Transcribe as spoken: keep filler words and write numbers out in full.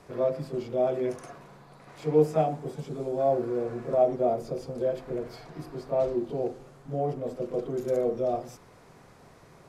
dva tisoč dalje. Še bolj sam, ko sem še deloval v upravi Darsa, sem večkrat izpostavil to možnost ali pa to idejo, da